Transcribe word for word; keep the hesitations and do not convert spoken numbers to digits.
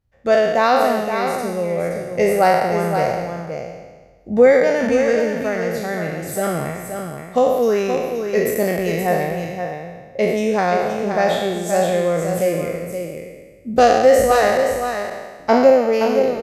but a thousand years to the Lord is like one day. One day. We're gonna be living for an eternity somewhere. Somewhere. Hopefully, Hopefully it's gonna be in heaven. If you have confessed Jesus as your Lord and Savior. But this life, I'm gonna read.